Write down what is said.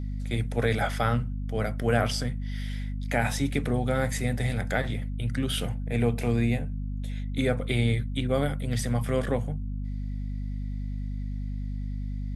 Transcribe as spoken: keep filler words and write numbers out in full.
que por el afán, por apurarse, casi que provocan accidentes en la calle. Incluso el otro día iba, eh, iba en el semáforo rojo